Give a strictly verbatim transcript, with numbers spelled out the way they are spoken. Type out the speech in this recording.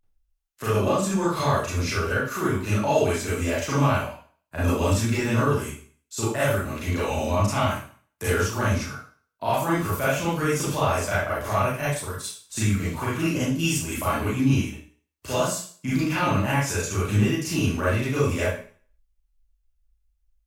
For the ones who work hard to ensure their crew can always go the extra mile, and the ones who get in early so everyone can go home on time, there's Grainger, offering professional-grade supplies backed by product experts so you can quickly and easily find what you need. Plus, you can count on access to a committed team ready to go the extra